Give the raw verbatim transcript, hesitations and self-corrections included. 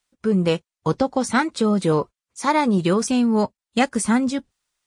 ぷんで男さんちょうじょう、さらに稜線を約さんじゅっ